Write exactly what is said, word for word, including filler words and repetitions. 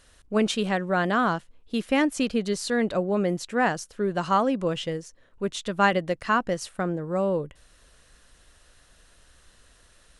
When she had run off, he fancied he discerned a woman's dress through the holly bushes, which divided the coppice from the road.